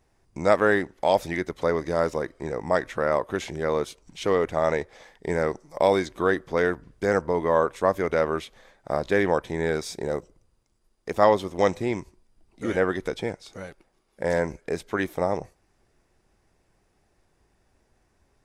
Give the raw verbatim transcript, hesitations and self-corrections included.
Not very often you get to play with guys like, you know, Mike Trout, Christian Yelich, Shohei Ohtani, you know, all these great players, Banner Bogarts, Rafael Devers, uh, J D Martinez. You know, if I was with one team, you right. would never get that chance. Right. And it's pretty phenomenal.